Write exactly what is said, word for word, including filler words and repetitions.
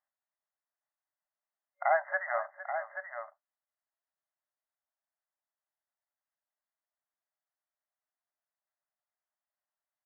Ah, ¿en serio? Ah, ¿en serio?